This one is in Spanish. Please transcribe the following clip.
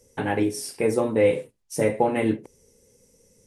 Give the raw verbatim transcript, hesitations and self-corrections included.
la nariz, que es donde se pone el